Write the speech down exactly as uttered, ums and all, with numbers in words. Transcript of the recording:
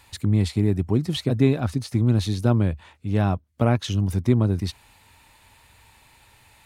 και μια ισχυρή αντιπολίτευση. Και αντί αυτή τη στιγμή να συζητάμε για πράξεις, νομοθετήματα της